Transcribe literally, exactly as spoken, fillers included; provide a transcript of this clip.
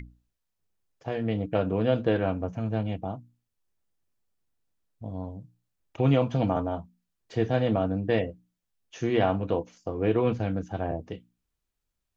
삶이니까 노년 때를 한번 상상해봐. 어, 돈이 엄청 많아. 재산이 많은데 주위에 아무도 없어. 외로운 삶을 살아야 돼.